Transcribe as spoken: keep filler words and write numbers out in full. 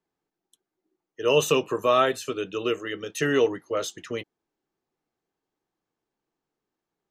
It also provides for the delivery of material requests between